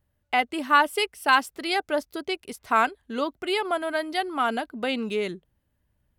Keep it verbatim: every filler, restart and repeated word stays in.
ऐतिहासिक शास्त्रीय प्रस्तुतिक स्थान लोकप्रिय मनोरञ्जन मानक बनि गेल।